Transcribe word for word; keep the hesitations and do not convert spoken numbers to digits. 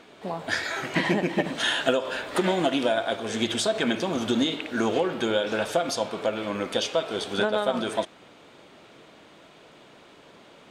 Ouais. Alors, comment on arrive à, à conjuguer tout ça, puis en même temps, vous donnez le rôle de la, de la femme, ça on peut pas, on ne le cache pas, que vous êtes non, la non, femme non. de François.